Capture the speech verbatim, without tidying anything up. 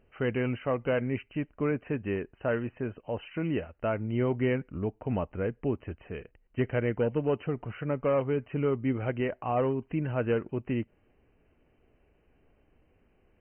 federal সরকার নিশ্চিত করেছে যে সার্ভিসেস অস্ট্রেলিয়া তার নিয়োগের লক্ষ্যমাত্রায় পৌঁছেছে, যেখানে গত বছর ঘোষণা করা হয়েছিল বিভাগে আরও তিন হাজার অতিরিক্ত